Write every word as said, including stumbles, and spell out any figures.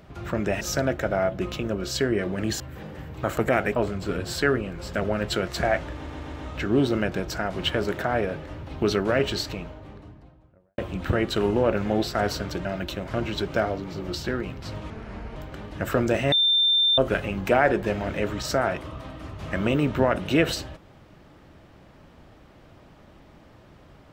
from the Sennacherib, the king of Assyria, when he, I forgot, they thousands of Assyrians that wanted to attack Jerusalem at that time, which Hezekiah was a righteous king. He prayed to the Lord, and Most High sent it down to kill hundreds of thousands of Assyrians. And from the hand of the other, and guided them on every side. And many brought gifts